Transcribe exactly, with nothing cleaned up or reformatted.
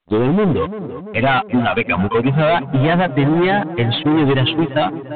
todo el mundo. Era una beca muy cotizada y Ada tenía el sueño de ir a Suiza